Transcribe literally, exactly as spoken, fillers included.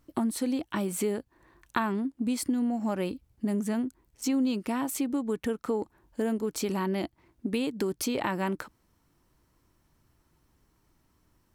अनसुलि आइजो, आं बिष्णु महरै नोंजों जिउनि गासैबो बोथोरखौ रोंगौथि लानो बे द'थि आगानखौ